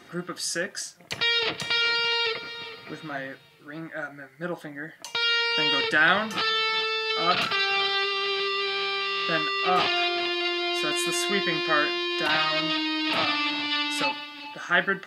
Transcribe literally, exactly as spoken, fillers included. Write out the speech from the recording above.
group of six with my ring, uh, my middle finger, then go down, up, then up. So that's the sweeping part, down, up. So the hybrid